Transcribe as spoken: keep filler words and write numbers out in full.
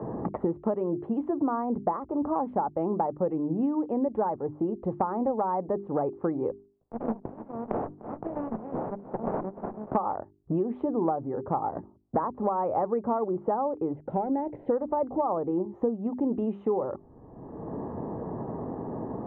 is putting peace of mind back in car shopping by putting you in the driver's seat to find a ride that's right for you. Car. You should love your car. That's why every car we sell is CarMax certified quality, so you can be sure.